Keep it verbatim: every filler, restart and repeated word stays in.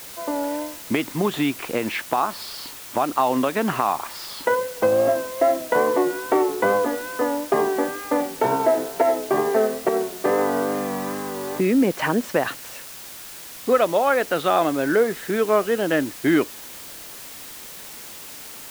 Mit Musik en Spaß van anderen Haas. U met Hans Werts. Goedemorgen tezamen met leuk Führerinnen en Hür.